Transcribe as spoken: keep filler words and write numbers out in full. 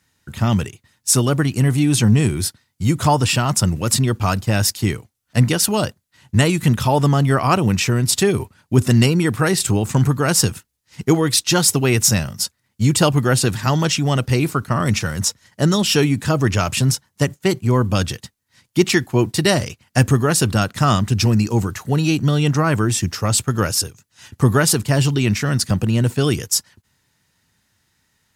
For comedy, celebrity interviews, or news, you call the shots on what's in your podcast queue. And guess what? Now you can call them on your auto insurance too with the Name Your Price tool from Progressive. It works just the way it sounds. You tell Progressive how much you want to pay for car insurance, and they'll show you coverage options that fit your budget. Get your quote today at Progressive dot com to join the over twenty-eight million drivers who trust Progressive. Progressive Casualty Insurance Company and Affiliates.